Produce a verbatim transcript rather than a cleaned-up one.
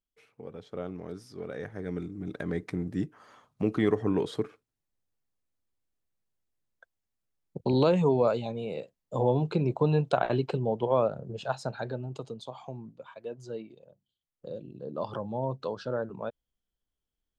ولا شارع المعز ولا اي حاجه من, من الاماكن دي. ممكن يروحوا الاقصر. والله هو يعني هو ممكن يكون انت عليك الموضوع مش احسن حاجة ان انت تنصحهم بحاجات زي ال- الاهرامات او شارع المعز.